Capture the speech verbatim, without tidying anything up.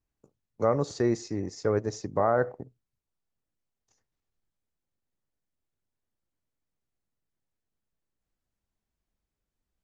Agora eu não sei se, se é desse barco.